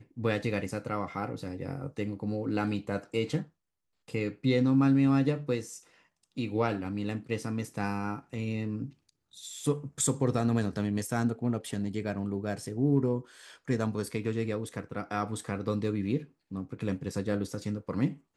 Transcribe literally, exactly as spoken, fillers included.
voy a llegar es a trabajar, o sea, ya tengo como la mitad hecha, que bien o mal me vaya, pues igual, a mí la empresa me está em, so- soportando, bueno, también me está dando como la opción de llegar a un lugar seguro, porque tampoco es que yo llegué a buscar, tra- a buscar dónde vivir, ¿no? Porque la empresa ya lo está haciendo por mí.